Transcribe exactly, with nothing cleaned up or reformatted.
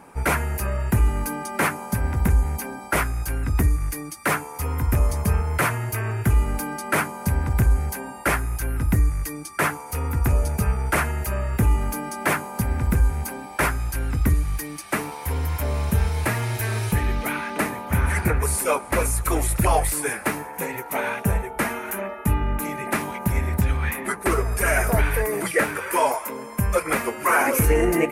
What's up, West Coast Boston? Let it ride, let it ride. Get into it, get into it. We put them down, we at the bar, another round.